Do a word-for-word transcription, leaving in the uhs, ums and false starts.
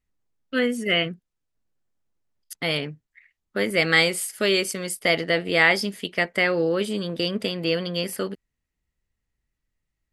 Pois é, é. Pois é, mas foi esse o mistério da viagem, fica até hoje, ninguém entendeu, ninguém soube